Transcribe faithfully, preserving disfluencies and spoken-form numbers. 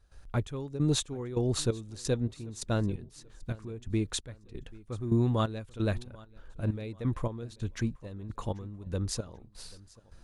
I told them the story also of the seventeen Spaniards that were to be expected, for whom I left a letter, and made them promise to treat them in common with themselves.